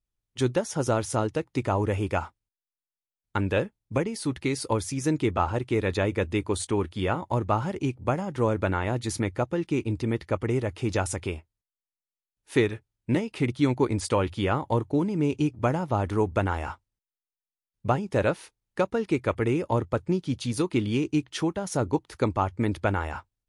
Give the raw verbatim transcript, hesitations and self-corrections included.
जो दस हजार साल तक टिकाऊ रहेगा। अंदर बड़े सूटकेस और सीजन के बाहर के रजाई गद्दे को स्टोर किया और बाहर एक बड़ा ड्रॉयर बनाया जिसमें कपल के इंटीमेट कपड़े रखे जा सके। फिर नए खिड़कियों को इंस्टॉल किया और कोने में एक बड़ा वार्डरोब बनाया। बाईं तरफ कपल के कपड़े और पत्नी की चीजों के लिए एक छोटा सा गुप्त कंपार्टमेंट बनाया।